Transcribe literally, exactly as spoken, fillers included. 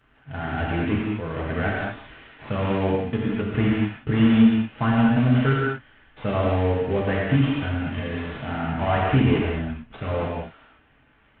uh, duty for undergrads. So this is the pre, pre-final semester. So what I teach them is uh, R I T data. So